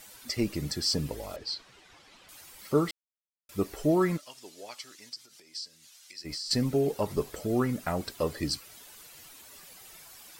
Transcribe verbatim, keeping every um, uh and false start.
taken to symbolize. First, the pouring of the water into the basin is a symbol of the pouring out of his